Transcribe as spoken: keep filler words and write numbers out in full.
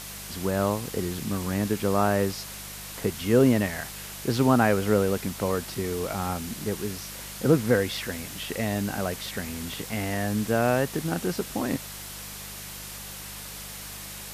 as well. It is Miranda July's Kajillionaire. This is one I was really looking forward to. Um, it was, it looked very strange, and I like strange, and uh, it did not disappoint.